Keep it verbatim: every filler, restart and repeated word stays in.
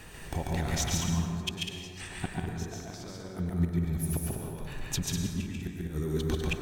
Podcast one.